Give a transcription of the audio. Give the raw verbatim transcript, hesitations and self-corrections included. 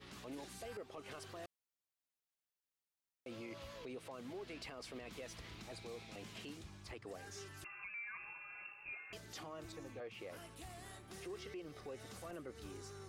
on your favourite podcast player, where you'll find more details from our guest as well and key takeaways. Time to negotiate. George had been employed for quite a number of years